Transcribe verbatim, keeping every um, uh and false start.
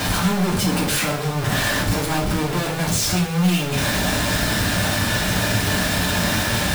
I will take it from them. The viper will not sting me.